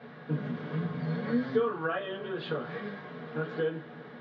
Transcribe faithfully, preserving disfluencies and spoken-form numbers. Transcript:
Going right into the shore. That's good.